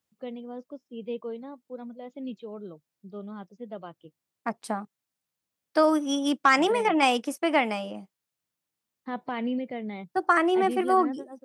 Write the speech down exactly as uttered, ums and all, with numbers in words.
करने के बाद उसको सीधे कोई ना पूरा मतलब ऐसे निचोड़ लो, दोनों हाथों से दबा के। अच्छा, तो ये ये पानी में ब्रेड करना है? किस पे करना है ये? हाँ, पानी में करना है। तो पानी में अजीब फिर वो लगा ना गी थोड़ा-सा?